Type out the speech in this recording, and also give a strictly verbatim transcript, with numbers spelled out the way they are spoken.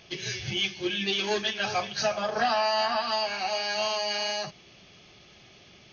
في كل يوم خمس مرات